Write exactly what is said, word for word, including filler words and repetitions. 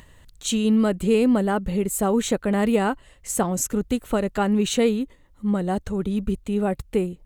चीनमध्ये मला भेडसावू शकणाऱ्या सांस्कृतिक फरकांविषयी मला थोडी भीती वाटते.